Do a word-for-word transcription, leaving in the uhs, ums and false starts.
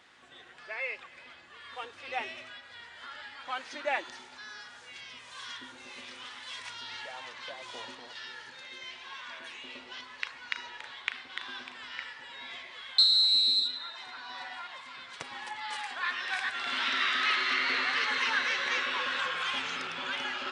Zahid, confident, confident.